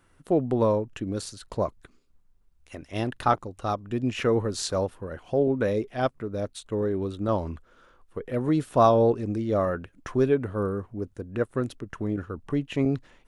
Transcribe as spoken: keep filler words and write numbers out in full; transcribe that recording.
Full blow to Missus Cluck, and Aunt Cockletop didn't show herself for a whole day after that story was known, for every fowl in the yard twitted her with the difference between her preaching